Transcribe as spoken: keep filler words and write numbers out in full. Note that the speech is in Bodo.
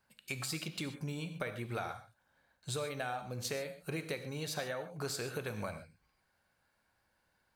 एग्जिकिउटिभनि बायदिब्ला जयना मोनसे रिटेकनि सायाव गोसो होदोंमोन।